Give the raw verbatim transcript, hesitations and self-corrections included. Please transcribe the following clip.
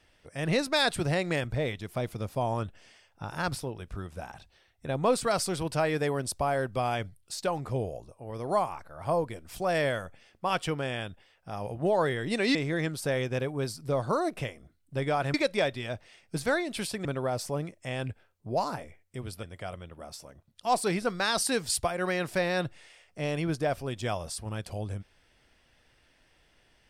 And his match with Hangman Page at Fight for the Fallen uh, absolutely proved that. You know, most wrestlers will tell you they were inspired by Stone Cold or The Rock or Hogan, Flair, Macho Man, uh, Warrior. You know, you hear him say that it was the Hurricane that got him. You get the idea. It was very interesting to him into wrestling and why it was then that got him into wrestling. Also, he's a massive Spider-Man fan, and he was definitely jealous when I told him